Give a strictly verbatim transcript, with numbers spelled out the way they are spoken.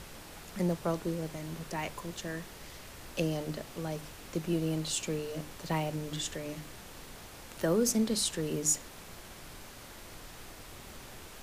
in the world we live in with diet culture and like the beauty industry, the diet industry, those industries